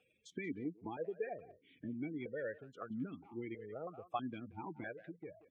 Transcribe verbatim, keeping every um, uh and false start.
Steaming by the day, and many Americans are not waiting around to find out how bad it could get.